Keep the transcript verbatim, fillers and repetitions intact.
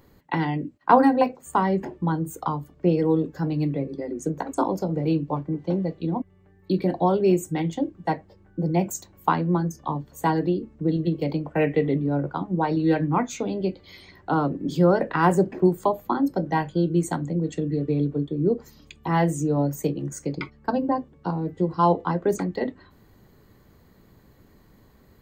And I would have like five months of payroll coming in regularly. So that's also a very important thing that, you know, you can always mention that the next five months of salary will be getting credited in your account while you are not showing it um, here as a proof of funds, but that will be something which will be available to you as your savings schedule. Coming back uh, to how I presented,